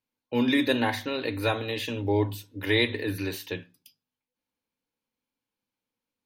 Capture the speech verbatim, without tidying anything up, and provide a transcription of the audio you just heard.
Only the National Examination Board's grade is listed.